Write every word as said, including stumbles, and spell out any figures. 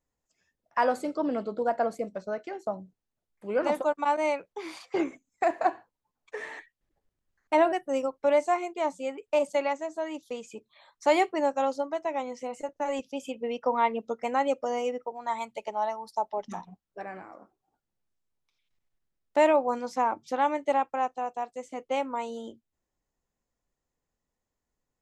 A los cinco minutos tú gastas los cien pesos. ¿De quién son? Pues yo no del soy. Colmadero. Es lo que te digo, pero esa gente así eh, se le hace eso difícil. O sea, yo opino que a los hombres tacaños se les hace tan difícil vivir con alguien porque nadie puede vivir con una gente que no le gusta aportar. No, para nada. Pero bueno, o sea, solamente era para tratarte ese tema y